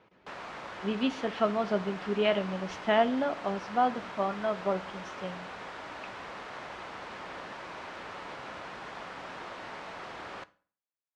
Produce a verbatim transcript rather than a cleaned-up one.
Vi visse il famoso avventuriero e menestrello Oswald von Wolkenstein.